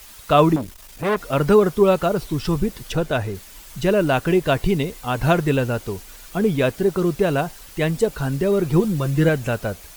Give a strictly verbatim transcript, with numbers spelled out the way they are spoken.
कावडी हे एक अर्धवर्तुळाकार सुशोभित छत आहे, ज्याला लाकडी काठीने आधार दिला जातो आणि यात्रेकरू त्याला त्यांच्या खांद्यावर घेऊन मंदिरात जातात.